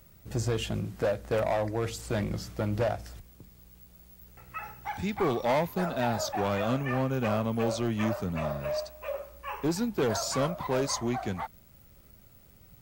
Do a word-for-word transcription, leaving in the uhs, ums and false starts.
position that there are worse things than death. People often ask why unwanted animals are euthanized. Isn't there some place we can